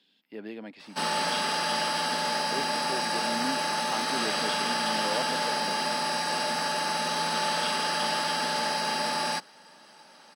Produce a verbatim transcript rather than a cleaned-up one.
Jeg ved ikke, om man kan sige det.